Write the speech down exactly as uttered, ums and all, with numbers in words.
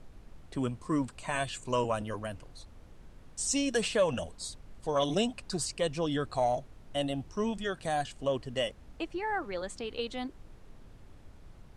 to improve cash flow on your rentals. See the show notes for a link to schedule your call and improve your cash flow today. If you're a real estate agent,